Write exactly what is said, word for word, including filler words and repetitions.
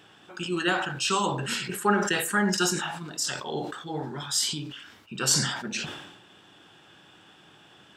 be without a job. If one of their friends doesn't have one, they say, oh, poor Ross, he, he doesn't have a job.